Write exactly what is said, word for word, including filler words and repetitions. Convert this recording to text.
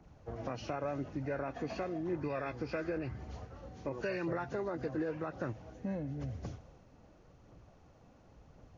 pasaran tiga ratusan, ini dua ratus aja nih. Oke, yang belakang bang, kita lihat belakang. Hmm, hmm.